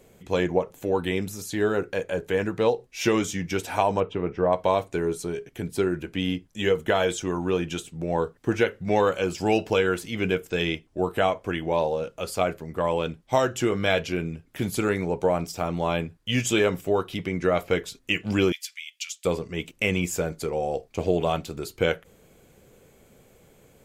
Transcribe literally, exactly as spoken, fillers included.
He played, what, four games this year at, at, at Vanderbilt. Shows you just how much of a drop-off there's a, considered to be. You have guys who are really just more, project more as role players, even if they work out pretty well, aside from Garland. Hard to imagine, considering LeBron's timeline. Usually I'm for keeping draft picks. It really, to me, just doesn't make any sense at all to hold on to this pick.